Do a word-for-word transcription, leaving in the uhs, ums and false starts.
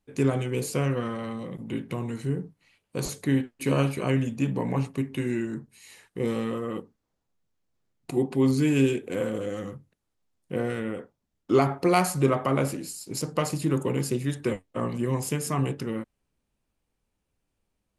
C'était l'anniversaire euh, de ton neveu. Est-ce que tu as, tu as une idée? Bon, moi, je peux te euh, proposer euh, euh, la place de la Palace. Je ne sais pas si tu le connais, c'est juste euh, environ cinq cents mètres.